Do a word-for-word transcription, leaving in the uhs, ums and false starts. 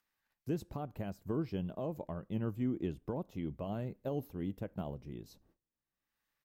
This podcast version of our interview is brought to you by L three Technologies.